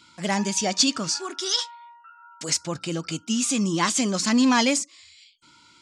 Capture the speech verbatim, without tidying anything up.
a grandes y a chicos. ¿Por qué? Pues porque lo que dicen y hacen los animales